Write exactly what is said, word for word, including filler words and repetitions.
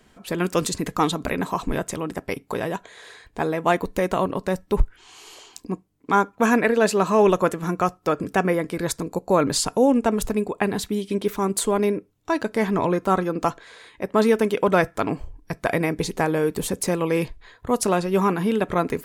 Siellä nyt on siis niitä kansanperinnehahmoja, että siellä on niitä peikkoja ja tälleen vaikutteita on otettu. Mutta mä vähän erilaisilla hauilla koitin vähän katsoa, että mitä meidän kirjaston kokoelmissa on tämmöistä niin kuin N S-viikinkifantsua, niin aika kehno oli tarjonta, että mä olisin jotenkin odottanut, että enempi sitä löytyisi. Että siellä oli ruotsalaisen Johanna Hildebrandtin